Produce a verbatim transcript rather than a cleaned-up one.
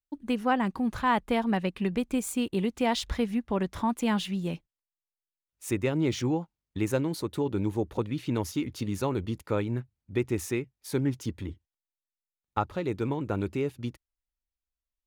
dévoile un contrat à terme avec le B T C et l'E T H prévu pour le trente et un juillet. Ces derniers jours, les annonces autour de nouveaux produits financiers utilisant le Bitcoin, B T C, se multiplient. Après les demandes d'un E T F Bitcoin,